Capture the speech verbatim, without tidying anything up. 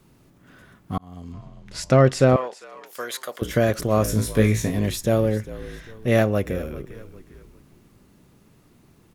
Um, starts out first couple tracks, Lost in Space and Interstellar. They have like a